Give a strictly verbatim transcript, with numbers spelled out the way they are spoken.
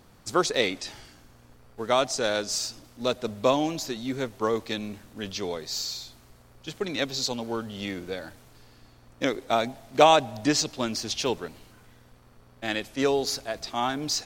It's verse eight, where God says, let the bones that you have broken rejoice. Just putting the emphasis on the word you there. You know, uh, God disciplines his children. And it feels at times